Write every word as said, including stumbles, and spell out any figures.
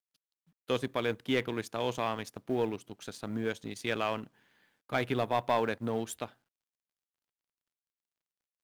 tosi paljon kiekollista osaamista puolustuksessa myös, niin siellä on kaikilla vapaudet nousta